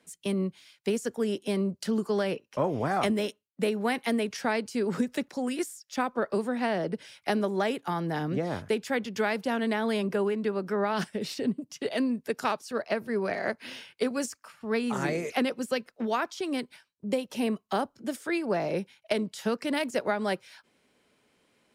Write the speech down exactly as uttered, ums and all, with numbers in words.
in basically in Toluca Lake. Oh, wow. And they They went and they tried to, with the police chopper overhead and the light on them, yeah. they tried to drive down an alley and go into a garage, and, and the cops were everywhere. It was crazy. I, and it was like watching it, they came up the freeway and took an exit where I'm like,